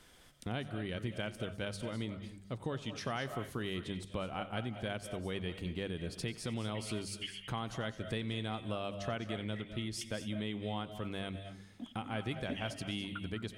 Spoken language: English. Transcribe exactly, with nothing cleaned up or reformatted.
I agree. I think that's their best way. I mean, of course, you try for free agents, but I, I think that's the way they can get it, is take someone else's contract that they may not love, try to get another piece that you may want from them. I think that has to be the biggest